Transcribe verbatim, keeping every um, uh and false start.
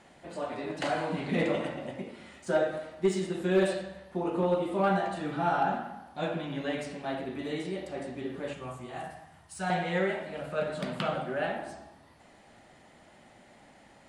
It's like a dinner table, you can So this is the first port of call. If you find that too hard, opening your legs can make it a bit easier. It takes a bit of pressure off your abs. Same area, you're going to focus on the front of your abs.